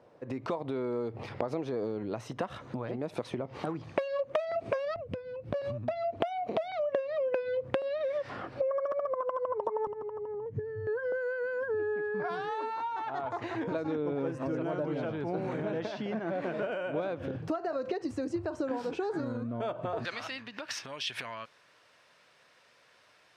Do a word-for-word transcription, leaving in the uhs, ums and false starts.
Des cordes, euh, par exemple, j'ai euh, la sitar, ouais. J'aime bien faire celui-là. Ah oui. Là de, on passe de l'Inde au Japon et à la Chine. Ouais. Toi, Davodka, tu sais aussi faire ce genre de choses euh, ou... Non. T'as jamais essayé le beatbox? Non, je sais faire.